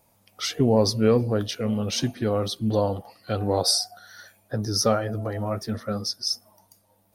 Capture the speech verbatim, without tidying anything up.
She was built by German shipyards Blohm and Voss and designed by Martin Francis.